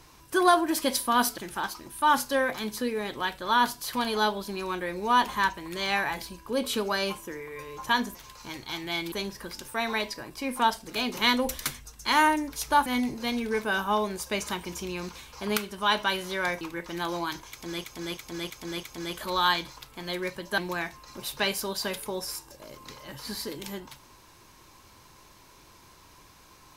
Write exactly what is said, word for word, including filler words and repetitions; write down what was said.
the level just gets faster and faster and faster until you're at like the last twenty levels and you're wondering what happened there as you glitch your way through tons of and, and then things because the frame rate's going too fast for the game to handle and stuff. And then you rip a hole in the space-time continuum and then you divide by zero, you rip another one and they and they and they and they and they collide and they rip a somewhere which space also falls. Uh,